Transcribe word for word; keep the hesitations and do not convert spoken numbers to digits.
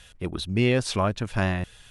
It was mere sleight of hand.